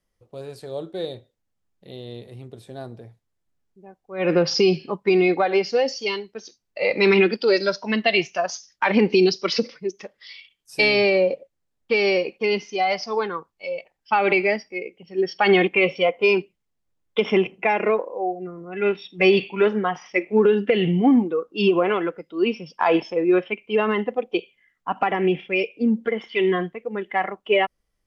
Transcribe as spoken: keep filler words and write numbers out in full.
después de ese golpe eh, es impresionante. De acuerdo, sí, opino igual. Eso decían, pues eh, me imagino que tú ves los comentaristas argentinos, por supuesto, Sí, eh, que, que decía eso, bueno, eh, Fábregas, que, que es el español, que decía que, que es el carro o uno, uno de los vehículos más seguros del mundo. Y bueno, lo que tú dices, ahí se vio efectivamente porque ah, para mí fue impresionante cómo el carro queda